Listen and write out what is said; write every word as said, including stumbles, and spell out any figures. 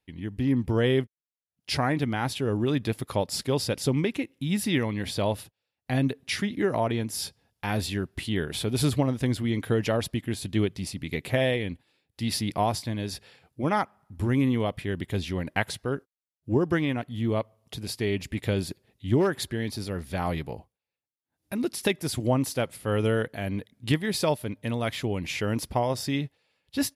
You're being brave, trying to master a really difficult skill set. So make it easier on yourself and treat your audience as your peers. So this is one of the things we encourage our speakers to do at D C B K K and D C Austin is we're not bringing you up here because you're an expert. We're bringing you up to the stage because your experiences are valuable. And let's take this one step further and give yourself an intellectual insurance policy. Just